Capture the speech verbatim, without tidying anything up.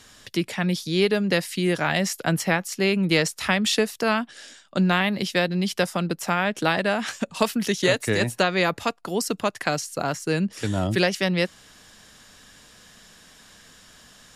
Die kann ich jedem, der viel reist, ans Herz legen. Die heißt Timeshifter. Und nein, ich werde nicht davon bezahlt, leider. Hoffentlich jetzt, okay. jetzt, da wir ja Pod, große Podcast-Stars sind. Genau. Vielleicht werden wir jetzt